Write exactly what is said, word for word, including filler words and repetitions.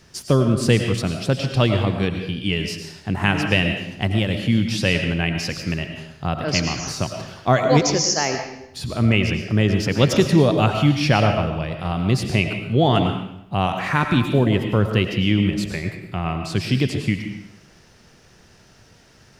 It's third in save percentage. That should tell you how good he is and has been. And he had a huge save in the ninety-sixth minute uh, that came up. So, all right. What to say? Amazing, amazing save. Let's get to a, a huge shout out, by the way. Uh, Miss Pink, one, uh, happy fortieth birthday to you, Miss Pink. Um, so she gets a huge...